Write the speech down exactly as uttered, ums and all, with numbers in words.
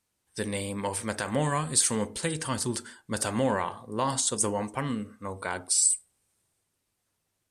The name of Metamora is from a play titled "Metamora, Last of the Wampanoags".